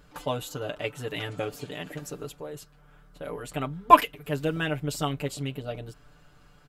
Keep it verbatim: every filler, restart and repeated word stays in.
close to the exit and both to the entrance of this place. So we're just going to book it, because it doesn't matter if Miss Song catches me, because I can just